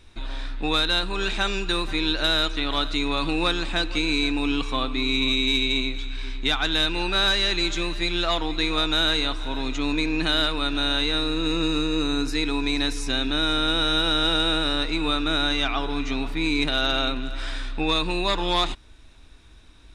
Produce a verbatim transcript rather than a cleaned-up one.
وله الحمد في الآخرة وهو الحكيم الخبير يعلم ما يلج في الأرض وما يخرج منها وما ينزل من السماء وما يعرج فيها وهو الرحمن